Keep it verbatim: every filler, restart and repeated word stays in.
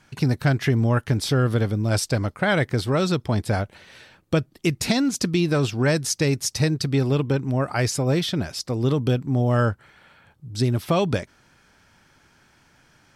making the country more conservative and less democratic, as Rosa points out. But it tends to be those red states tend to be a little bit more isolationist, a little bit more xenophobic.